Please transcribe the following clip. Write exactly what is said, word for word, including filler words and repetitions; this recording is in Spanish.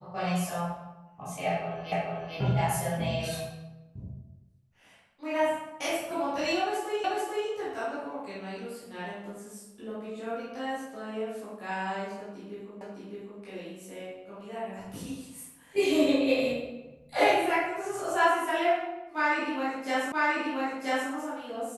con eso, o sea, con la con la invitación de él. Miras, es como te digo, me estoy, me estoy intentando como que no ilusionar, entonces lo que yo ahorita estoy enfocada es lo típico, típico que dice comida gratis. Exacto, entonces, o sea, si sale mal, igual ya, mal, igual ya somos amigos.